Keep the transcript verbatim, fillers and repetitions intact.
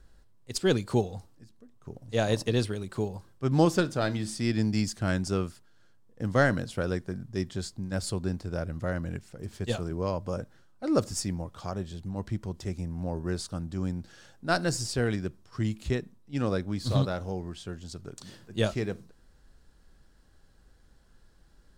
It's really cool. It's pretty cool. Yeah, it's, it is really cool. But most of the time you see it in these kinds of environments, right? Like the, they just nestled into that environment. It, it fits yeah. really well. But I'd love to see more cottages, more people taking more risk on doing, not necessarily the pre-kit. You know, like we saw mm-hmm. that whole resurgence of the, the yeah. kit. Of,